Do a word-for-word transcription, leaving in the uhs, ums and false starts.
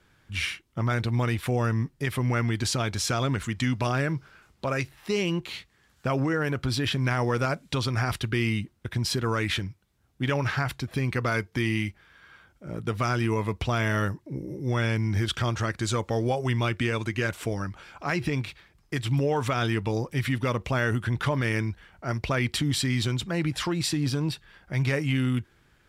amount of money for him if and when we decide to sell him, if we do buy him. But I think that we're in a position now where that doesn't have to be a consideration. We don't have to think about the uh, the value of a player when his contract is up or what we might be able to get for him. I think it's more valuable if you've got a player who can come in and play two seasons, maybe three seasons, and get you